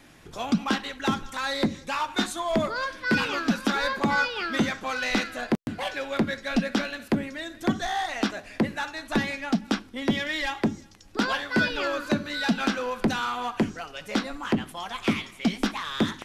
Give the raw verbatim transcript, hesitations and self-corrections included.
Come by the black tie, got me sure. Now look the striper, me a polite. Anyway, because the girl I'm screaming to death. In that the tiger, in the area. What if you know, say me a no love now. Wrong to tell your mother for the ancestor.